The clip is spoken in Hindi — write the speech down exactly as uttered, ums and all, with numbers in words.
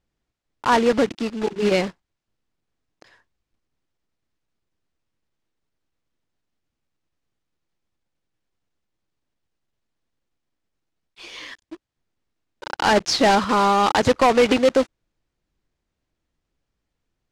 आलिया भट्ट की एक मूवी है। अच्छा हाँ, अच्छा कॉमेडी में तो